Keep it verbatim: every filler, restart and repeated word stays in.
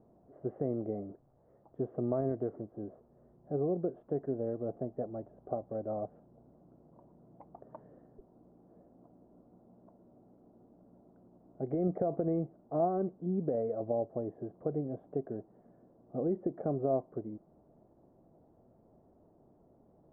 It's the same game, just some minor differences. Has a little bit of sticker there, but I think that might just pop right off. A game company on eBay, of all places, putting a sticker. At least it comes off pretty